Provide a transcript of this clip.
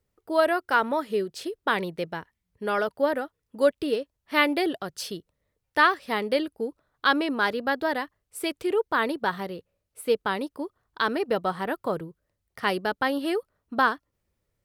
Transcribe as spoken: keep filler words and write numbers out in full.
କୂଅର କାମ ହେଉଛି ପାଣି ଦେବା । ନଳକୂଅର ଗୋଟିଏ ହ୍ୟାଣ୍ଡେଲ୍ ଅଛି, ତା ହ୍ୟାଣ୍ଡେଲ୍‌କୁ ଆମେ ମାରିବା ଦ୍ୱାରା ସେଥିରୁ ପାଣି ବାହାରେ, ସେ ପାଣିକୁ ଆମେ ବ୍ୟବହାର କରୁ, ଖାଇବା ପାଇଁ ହେଉ ବା